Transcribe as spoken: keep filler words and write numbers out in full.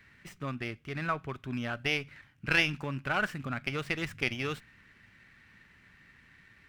donde tienen la oportunidad de reencontrarse con aquellos seres queridos